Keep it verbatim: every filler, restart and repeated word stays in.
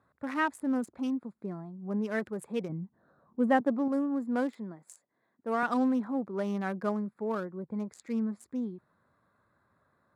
Perhaps the most painful feeling, when the earth was hidden, was that the balloon was motionless, though our only hope lay in our going forward with an extreme of speed.